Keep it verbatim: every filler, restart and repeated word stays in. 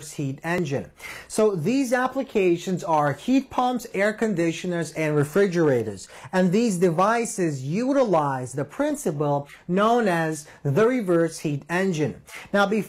heat engine. So these applications are heat pumps, air conditioners, and refrigerators. And these devices utilize the principle known as the reverse heat engine. Now, before